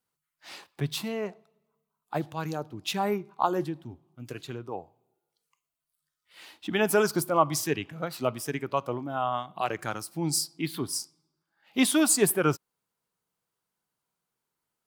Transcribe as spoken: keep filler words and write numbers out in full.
Pe ce ai paria tu? Ce ai alege tu între cele două? Și bineînțeles că suntem la biserică și la biserică toată lumea are ca răspuns Iisus. Iisus este răspunsul.